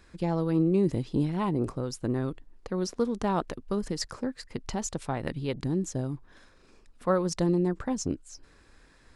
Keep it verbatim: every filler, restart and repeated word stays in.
Galloway knew that he had enclosed the note. There was little doubt that both his clerks could testify that he had done so, for it was done in their presence.